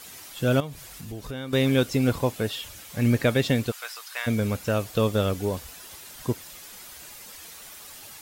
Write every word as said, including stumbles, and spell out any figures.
שלום, ברוכים הבאים ליוצאים לחופש. אני מקווה שאני תופס אתכם במצב טוב ורגוע.